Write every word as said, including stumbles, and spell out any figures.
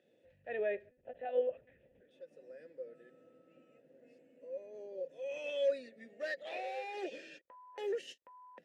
Anyway, let's have a look. It's just a Lambo, dude. Oh, oh, you, you wrecked. Oh, oh, shit.